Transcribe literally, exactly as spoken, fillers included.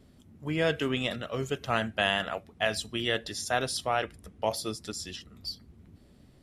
We are doing an overtime ban as we are dissatisfied with the boss's decisions.